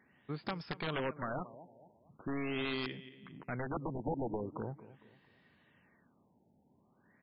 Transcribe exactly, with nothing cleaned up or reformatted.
זה סתם סקר לראות מה היה, כי אני עובד בנבוד לבולקו,